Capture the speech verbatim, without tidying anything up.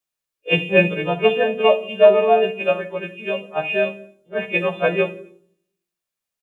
el centro y macrocentro, y la verdad es que la recolección ayer no es que no salió